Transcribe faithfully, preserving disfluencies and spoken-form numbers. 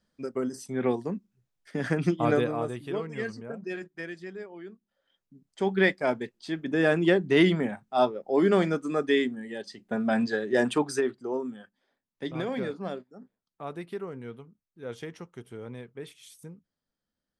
da böyle sinir oldum. Yani inanılmaz. A D K'li oynuyorum gerçekten ya. Dere, dereceli oyun çok rekabetçi. Bir de yani ya değmiyor abi. Oyun oynadığına değmiyor gerçekten bence. Yani çok zevkli olmuyor. Peki Kanka, ne oynuyordun harbiden? A D K'li oynuyordum. Ya şey çok kötü. Hani beş kişisin.